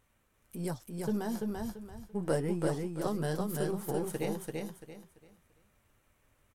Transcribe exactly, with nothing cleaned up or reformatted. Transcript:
jatte med, og bare jatte med for å få fred.